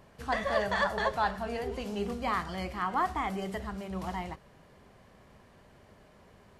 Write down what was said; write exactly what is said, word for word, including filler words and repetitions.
คอนเฟิร์มค่ะอุปกรณ์เขาเยอะจริงมีทุกอย่างเลยค่ะว่าแต่เดี๋ยวจะทำเมนูอะไรล่ะ